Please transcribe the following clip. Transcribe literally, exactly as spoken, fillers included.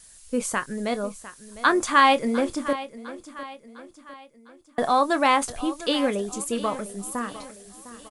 who sat in the middle, untied and lifted the and all the rest peeped eagerly to see what was inside.